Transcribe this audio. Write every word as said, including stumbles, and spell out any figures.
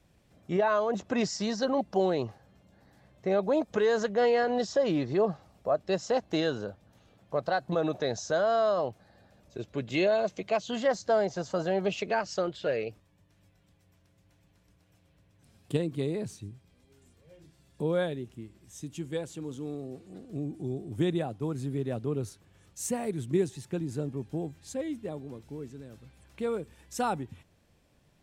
E aonde precisa não põe. Tem alguma empresa ganhando nisso aí, viu? Pode ter certeza. Contrato de manutenção. Vocês podiam ficar sugestão, hein? Vocês fazerem uma investigação disso aí. Quem que é esse? Ô, Eric, se tivéssemos um, um, um, um vereadores e vereadoras sérios mesmo, fiscalizando para o povo, isso aí tem alguma coisa, né? Porque, sabe...